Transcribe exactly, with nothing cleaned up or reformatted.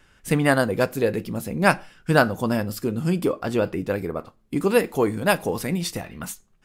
セミナーなんでがっつりはできませんが、普段のこの辺のスクールの雰囲気を味わっていただければということで、こういう風な構成にしてあります。